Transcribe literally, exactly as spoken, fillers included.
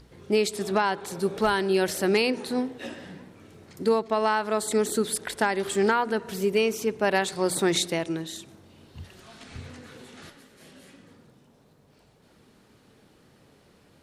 Neste debate do Plano e Orçamento, dou a palavra ao senhor Subsecretário Regional da Presidência para as Relações Externas.